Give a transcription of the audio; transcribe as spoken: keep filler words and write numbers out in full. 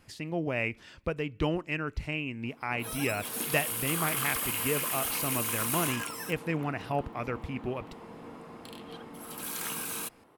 single way, but they don't entertain the idea that they might have to give up some of their money if they want to help other people obtain